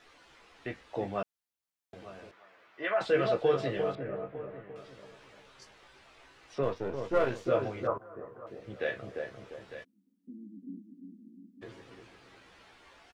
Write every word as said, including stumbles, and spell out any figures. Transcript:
結構前。いました、いました、高知にいました。そうそう、スアレスはもういなくて、みたいな、みたいな、みたいな。